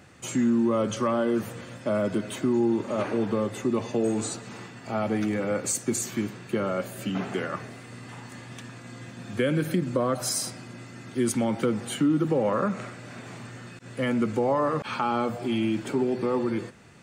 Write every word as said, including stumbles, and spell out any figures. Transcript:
to uh, drive uh, the tool uh, holder through the holes at a uh, specific uh, feed there. Then the feed box is mounted to the bar, and the bar have a tool holder with it